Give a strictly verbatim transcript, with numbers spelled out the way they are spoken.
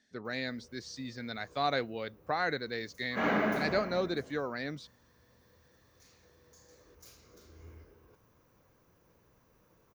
the Rams this season than I thought I would prior to today's game. And I don't know that if you're a Rams